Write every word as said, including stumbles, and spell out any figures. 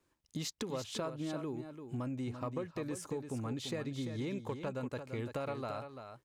ಇಷ್ಟು ವರ್ಷ ಆದ್ಮ್ಯಾಲೂ ಮಂದಿ ಹಬಲ್ ಟೆಲಿಸ್ಕೋಪ್ ಮನುಷ್ಯರಿಗೆ ಏನ್ ಕೊಟ್ಟದಂತ ಕೇಳ್ತಾರಲ್ಲ,